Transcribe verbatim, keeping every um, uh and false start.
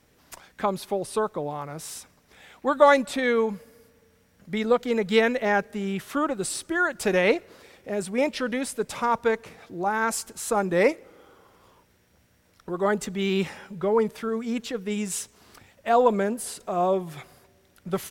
comes full circle on us. We're going to be looking again at the fruit of the Spirit today as we introduced the topic last Sunday. We're going to be going through each of these elements of the